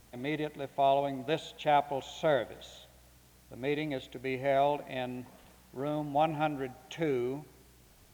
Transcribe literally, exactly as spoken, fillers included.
immediately following this chapel service. The meeting is to be held in room one hundred two